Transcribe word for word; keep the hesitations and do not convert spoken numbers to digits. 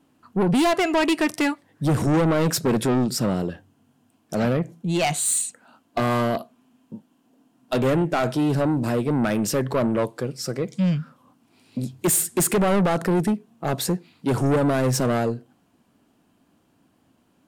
वो भी आप एम्बॉडी करते हो? ये who am I एक स्पिरिचुअल सवाल है, am I right? Yes. Again uh, ताकि हम भाई के माइंडसेट को अनलॉक कर सके, hmm. इस इसके बारे में बात करी थी आपसे, ये who am I सवाल.